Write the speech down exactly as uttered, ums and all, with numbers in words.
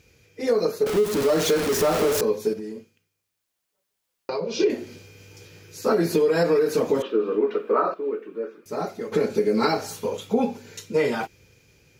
I onda se pusti dvadeset četiri sata se odsedi. Završi. Stavi se u redno, recimo hoćete za ručak pratu, uveć u deset sati, okrenete ga na stosku, ne ja.